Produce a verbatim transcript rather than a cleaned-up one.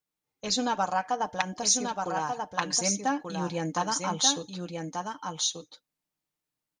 És una barraca de planta circular, exempta i orientada al sud.